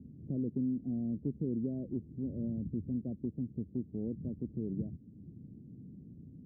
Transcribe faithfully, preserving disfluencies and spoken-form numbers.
था, लेकिन आ, कुछ एरिया इस ट्यूशन का ट्यूशन फिफ्टी फोर का कुछ एरिया